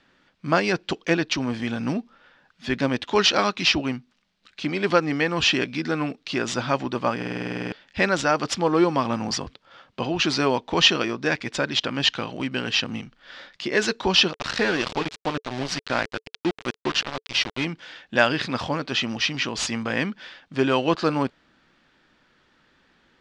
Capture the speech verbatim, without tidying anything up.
מהי התועלת שהוא מביא לנו, וגם את כל שאר הכישורים. כי מי לבד ממנו שיגיד לנו כי הזהב הוא דבר... הן הזהב עצמו לא יאמר לנו זאת. ברור שזהו הכושר היודע כיצד להשתמש כראוי ברשמים. כי איזה כושר אחר יכול לבחון את המוזיקה, את הדקדוק ואת כל שאר הכישורים, להעריך נכון את השימושים שעושים בהם, ולהורות לנו את...